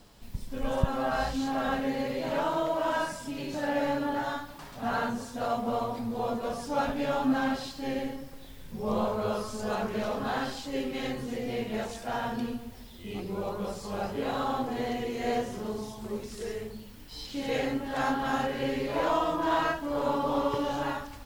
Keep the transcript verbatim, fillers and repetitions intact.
Zdrowaś Maryjo, łaski pełna, Pan z Tobą, błogosławionaś Ty, błogosławionaś Ty między niewiastami i błogosławiony Jezus Twój Syn. Święta Maryjo, Matko Boża,